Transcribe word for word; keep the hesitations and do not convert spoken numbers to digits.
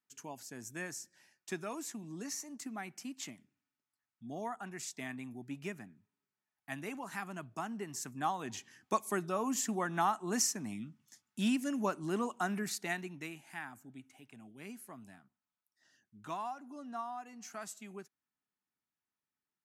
twelve says this, "To those who listen to my teaching, more understanding will be given, and they will have an abundance of knowledge. But for those who are not listening, even what little understanding they have will be taken away from them. God will not entrust you with